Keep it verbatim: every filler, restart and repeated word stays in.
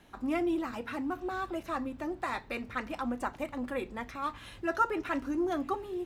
เนี่ยมีหลายพันธุ์มากๆเลยค่ะมีตั้งแต่เป็นพันธุ์ที่เอามาจากประเทศอังกฤษนะคะแล้วก็เป็นพันธุ์พื้นเมืองก็มี